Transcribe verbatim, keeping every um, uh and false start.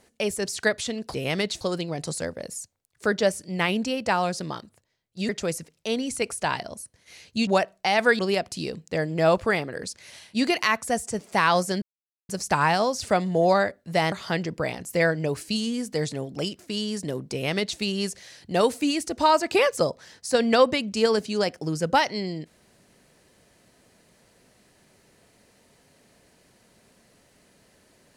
a subscription damaged clothing rental service for just ninety-eight dollars a month. Your choice of any six styles. You whatever, really up to you. There are no parameters. You get access to thousands of styles from more than one hundred brands. There are no fees. There's no late fees, no damage fees, no fees to pause or cancel. So no big deal if you like lose a button.